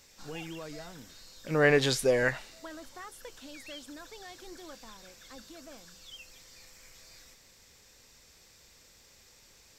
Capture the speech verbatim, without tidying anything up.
when you are young. And Reyna's just there. Well, if that's the case, there's nothing I can do about it. I give in.